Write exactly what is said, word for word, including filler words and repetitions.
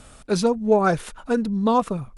as a wife and mother.